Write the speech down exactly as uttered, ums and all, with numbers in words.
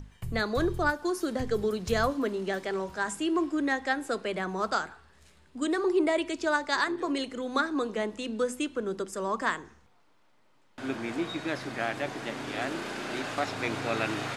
Namun pelaku sudah keburu jauh meninggalkan lokasi menggunakan sepeda motor. Guna menghindari kecelakaan, pemilik rumah mengganti besi penutup selokan. Sebelum ini juga sudah ada kejadian di pas bengkolan